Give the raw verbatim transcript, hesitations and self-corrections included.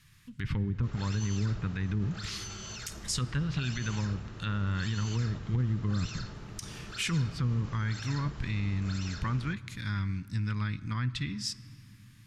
before we talk about any work that they do. So tell us a little bit about, uh, you know, where, where you grew up. Sure. So I grew up in Brunswick um, in the late nineties.